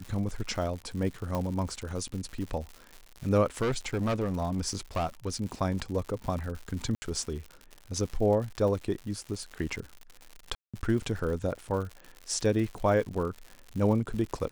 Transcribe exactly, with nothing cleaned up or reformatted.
come with her child to make her home amongst her husband's people, and though at first her mother-in-law, Missus Platt, was inclined to look upon her contemptuously, as a poor, delicate, useless creature, Todd proved to her that for steady, quiet work no one could eclipse